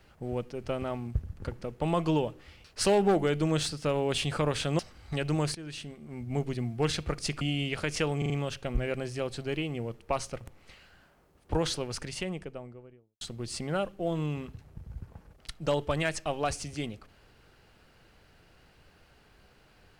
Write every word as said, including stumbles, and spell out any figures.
Вот, это нам как-то помогло. Слава Богу, я думаю, что это очень хорошее. Но я думаю, в следующем мы будем больше практиковать. И я хотел немножко, наверное, сделать ударение. Вот пастор в прошлое воскресенье, когда он говорил, что будет семинар, он дал понять о власти денег.